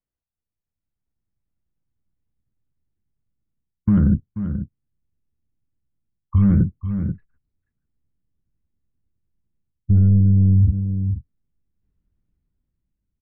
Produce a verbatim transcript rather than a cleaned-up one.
はい、はい、はい、はい。うーん。